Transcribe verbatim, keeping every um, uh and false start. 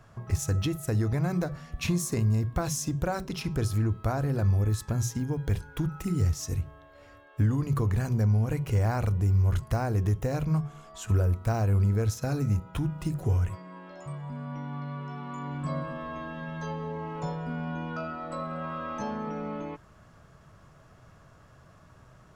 e saggezza, Yogananda ci insegna i passi pratici per sviluppare l'amore espansivo per tutti gli esseri. L'unico grande amore che arde immortale ed eterno sull'altare universale di tutti i cuori.